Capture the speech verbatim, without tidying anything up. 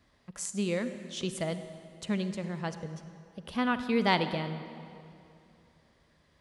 Max, dear, she said, turning to her husband, I cannot hear that again.